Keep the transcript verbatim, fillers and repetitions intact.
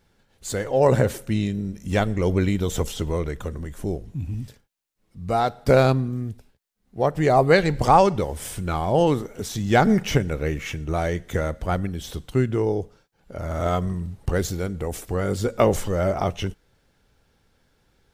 They all have been young global leaders of the World Economic Forum. Mm-hmm. But um, what we are very proud of now, the young generation, like uh, Prime Minister Trudeau, um, President of, Brazil, of uh, Argentina,